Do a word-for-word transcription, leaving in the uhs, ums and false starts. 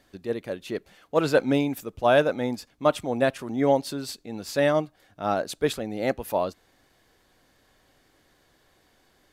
the dedicated chip. What does that mean for the player? That means much more natural nuances in the sound, uh, especially in the amplifiers.